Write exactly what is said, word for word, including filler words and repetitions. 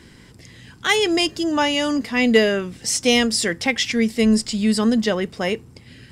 I am making my own kind of stamps or textury things to use on the jelly plate.